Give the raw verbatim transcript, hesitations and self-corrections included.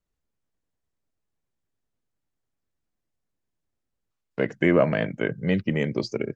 Efectivamente, mil quinientos tres.